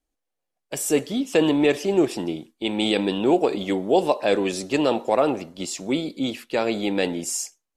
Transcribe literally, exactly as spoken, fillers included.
Ass-agi tanemmirt i nutni imi amennuɣ yewweḍ ar uzgen ameqqran deg yiswi i yefka i yiman-is.